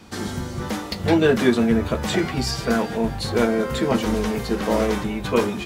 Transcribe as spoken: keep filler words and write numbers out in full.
What I'm going to do is I'm going to cut two pieces out of uh, two hundred millimeter by the twelve inch